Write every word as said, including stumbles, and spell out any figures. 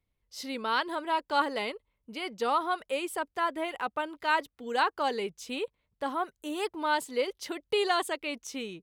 श्रीमान हमरा कहलनि जे जँ हम एहि सप्ताह धरि अपन काज पूरा कऽ लैत छी तँ हम एक मास लेल छुट्टी लऽ सकैत छी!